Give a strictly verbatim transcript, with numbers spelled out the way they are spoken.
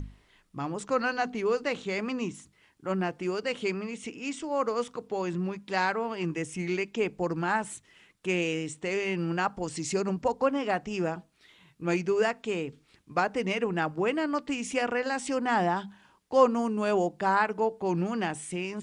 Vamos con los nativos de Géminis. Los nativos de Géminis y su horóscopo es muy claro en decirle que por más que esté en una posición un poco negativa, no hay duda que va a tener una buena noticia relacionada con un nuevo cargo, con un ascenso